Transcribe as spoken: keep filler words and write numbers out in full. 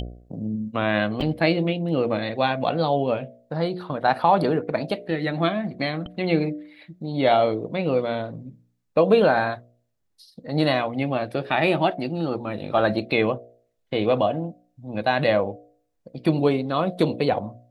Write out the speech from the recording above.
Mà mấy thấy mấy mấy người mà qua bển lâu rồi thấy người ta khó giữ được cái bản chất văn hóa Việt Nam lắm. Giống như giờ mấy người mà tôi không biết là như nào, nhưng mà tôi thấy hết những người mà gọi là Việt kiều á thì qua bển người ta đều chung quy nói chung một cái giọng,